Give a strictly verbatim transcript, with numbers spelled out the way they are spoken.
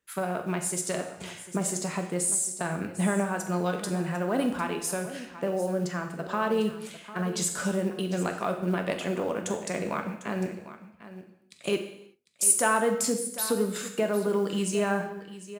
for my sister. My sister had this, um, her and her husband eloped and then had a wedding party. So they were all in town for the party, and I just couldn't even like open my bedroom door to talk to anyone. And it started to sort of get a little easier